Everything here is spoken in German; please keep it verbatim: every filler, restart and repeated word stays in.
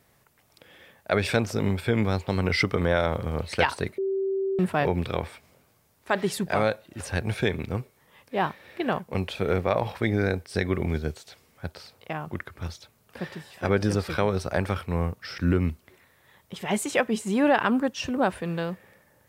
Aber ich fand es im Film war es nochmal eine Schippe mehr äh, Slapstick. Ja, auf jeden Fall. Obendrauf. Fand ich super. Aber ist halt ein Film, ne? Ja, genau. Und äh, war auch, wie gesagt, sehr gut umgesetzt. Hat ja. gut gepasst. Fand ich, fand Aber diese Frau gut. ist einfach nur schlimm. Ich weiß nicht, ob ich sie oder Umbridge schlimmer finde.